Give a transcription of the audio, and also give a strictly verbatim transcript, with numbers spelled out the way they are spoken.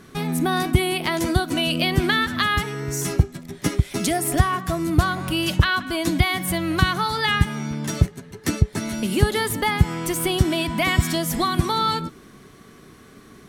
It's my day and look me in my eyes. Just like a monkey, I've been dancing my whole life. You just bet to see me dance just one more